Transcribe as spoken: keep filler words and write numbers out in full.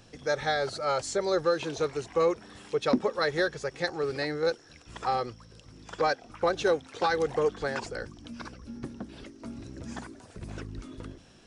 that has uh, similar versions of this boat, which I'll put right here because I can't remember the name of it. Um, but a bunch of plywood boat plants there.